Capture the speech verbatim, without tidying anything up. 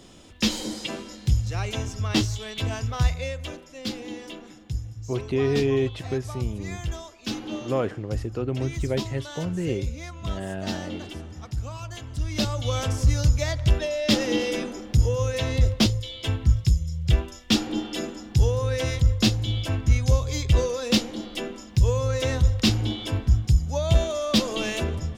Porque, tipo assim, lógico, não vai ser todo mundo que vai te responder, mas...